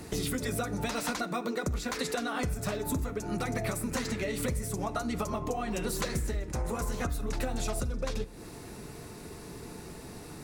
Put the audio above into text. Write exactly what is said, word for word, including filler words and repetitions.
Ich würd dir sagen, wer das hat, der Babben gehabt, beschäftigt, deine Einzelteile zu verbinden, dank der Kassentechnik. Ey, ich flex dich so Hand an die Wand, mal Bräune, das Flextape. Du hast dich absolut keine Chance in dem Battle.